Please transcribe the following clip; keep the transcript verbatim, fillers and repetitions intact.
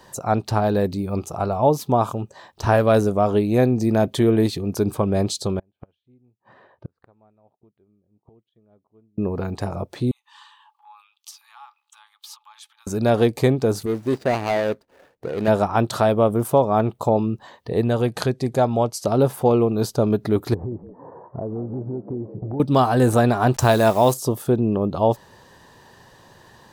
Anteile, die uns alle ausmachen. Teilweise variieren sie natürlich und sind von Mensch zu Mensch verschieden. Das kann man auch gut im, im Coaching ergründen oder in Therapie. Und ja, da gibt es zum Beispiel das innere Kind, das will Sicherheit. Der innere Antreiber will vorankommen. Der innere Kritiker motzt alle voll und ist damit glücklich. Also es ist wirklich gut, mal alle seine Anteile herauszufinden und auf